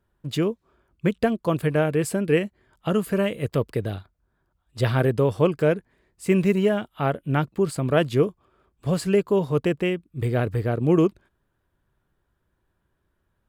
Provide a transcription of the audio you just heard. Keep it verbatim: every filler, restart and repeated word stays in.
ᱡᱚ ᱢᱤᱫᱴᱟᱝ ᱠᱚᱱᱯᱷᱮᱰᱟᱨᱮᱥᱚᱱ ᱨᱮ ᱟᱹᱨᱩᱯᱷᱮᱨᱟᱭ ᱮᱛᱚᱦᱚᱵ ᱠᱮᱫᱟ, ᱡᱟᱦᱟᱸ ᱨᱮᱫᱚ ᱦᱳᱞᱠᱟᱨ, ᱥᱤᱱᱫᱷᱤᱨᱤᱭᱟᱹ ᱟᱨ ᱱᱟᱜᱯᱩᱨ ᱥᱟᱢᱨᱟᱡᱽᱡᱚ ᱵᱷᱳᱸᱥᱞᱮ ᱠᱚ ᱦᱚᱛᱮᱛᱮ ᱵᱷᱮᱜᱟᱨ ᱵᱷᱮᱜᱟᱨ ᱢᱩᱲᱩᱛ